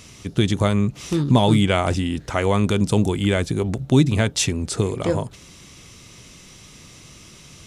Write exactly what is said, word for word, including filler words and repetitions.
对这款贸易啦，还是台湾跟中国依赖这个不不一定太清楚啦哈。